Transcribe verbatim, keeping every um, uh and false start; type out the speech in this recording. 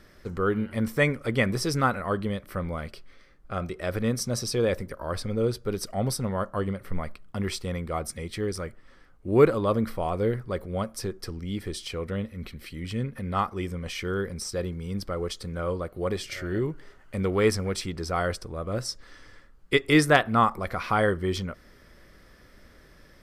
the burden. And the thing, again, this is not an argument from like um, the evidence necessarily. I think there are some of those, but it's almost an argument from like understanding God's nature. Is like, would a loving father like want to, to leave his children in confusion and not leave them a sure and steady means by which to know like what is true and the ways in which he desires to love us? It, is that not like a higher vision of